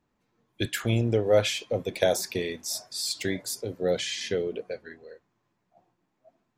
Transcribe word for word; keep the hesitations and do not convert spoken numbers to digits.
Between the rush of the cascades, streaks of rush showed everywhere.